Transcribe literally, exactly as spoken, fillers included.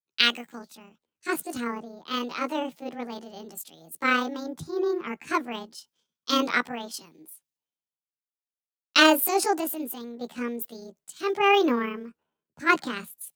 agriculture, hospitality, and other food-related industries by maintaining our coverage and operations. As social distancing becomes the temporary norm, podcasts